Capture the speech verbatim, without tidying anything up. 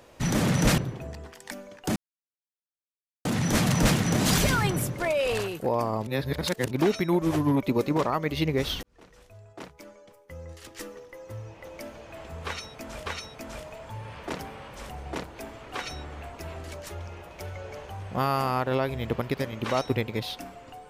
Killing spree. Wah, ngesek yang gedupin dulu dulu tiba-tiba rame di sini, guys. Ah, ada lagi nih depan kita nih di batu deh nih, guys.